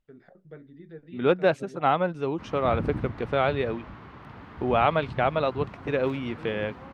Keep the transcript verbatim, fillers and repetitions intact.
في الحقبه الجديده دي الواد ده اساسا فبدات. عمل ذا ووتشر على فكره بكفاءه عاليه قوي. هو عمل عمل ادوار كتيره قوي في